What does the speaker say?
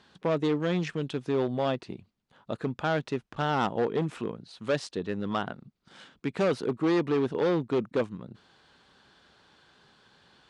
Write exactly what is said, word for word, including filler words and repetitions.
by the arrangement of the Almighty, a comparative power or influence vested in the man, because, agreeably with all good government,